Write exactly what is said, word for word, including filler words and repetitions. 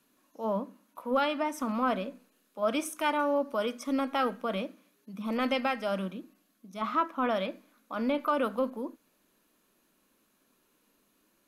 और खुआइबा समय परिष्कार और परिच्छन्नता उपरे ध्यान देबा जरूरी, जहा फल रे अनेक रोग को